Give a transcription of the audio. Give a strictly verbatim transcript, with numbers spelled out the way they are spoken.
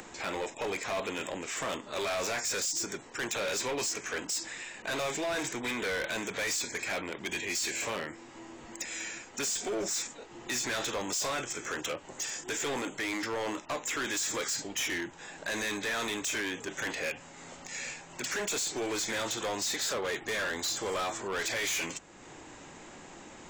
panel of polycarbonate on the front allows access to the printer as well as the prints, and I've lined the window and the base of the cabinet with adhesive foam. The spool is mounted on the side of the printer, the filament being drawn up through this flexible tube and then down into the print head. The printer spool is mounted on six oh eight bearings to allow for rotation.